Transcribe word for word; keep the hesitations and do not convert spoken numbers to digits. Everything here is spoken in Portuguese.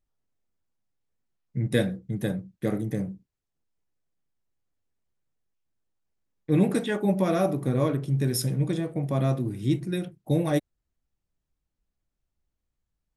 Entendo, entendo. Pior que entendo. Eu nunca tinha comparado, cara, olha que interessante. Eu nunca tinha comparado Hitler com a.